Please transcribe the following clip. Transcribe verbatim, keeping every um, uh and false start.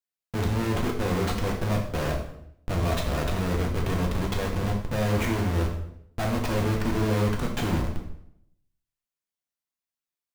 There's a little bit more that's taken up there, and last night a little bit beginning to be taken up there as usual, and the table to the road cut too.